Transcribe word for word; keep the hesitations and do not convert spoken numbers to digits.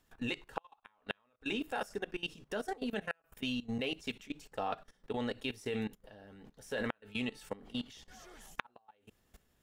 lit card out now. And I believe that's going to be, he doesn't even have the native treaty card, the one that gives him um, a certain amount of units from each ally